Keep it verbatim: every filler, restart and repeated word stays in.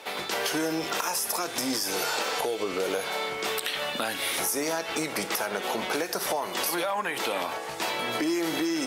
Für einen Astra Diesel Kurbelwelle. Nein. Seat Ibiza, eine komplette Front. Hab ich auch nicht da. B M W